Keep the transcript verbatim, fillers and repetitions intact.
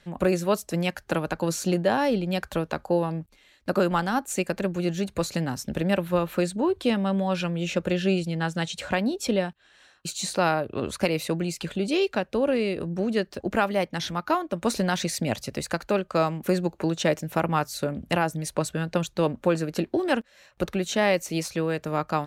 производство некоторого такого следа или некоторого такого такой эманации, которая будет жить после нас. Например, в Фейсбуке мы можем еще при жизни назначить хранителя из числа, скорее всего, близких людей, который будет управлять нашим аккаунтом после нашей смерти. То есть как только Facebook получает информацию разными способами о том, что пользователь умер, подключается, если у этого аккаунта